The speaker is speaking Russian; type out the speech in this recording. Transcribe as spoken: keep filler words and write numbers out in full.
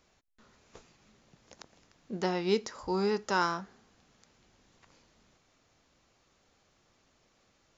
давид хуета